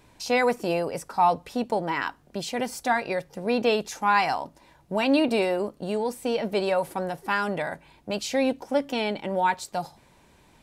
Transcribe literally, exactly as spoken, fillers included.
share with you is called People Map. Be sure to start your three-day trial. When you do, you will see a video from the founder. Make sure you click in and watch the whole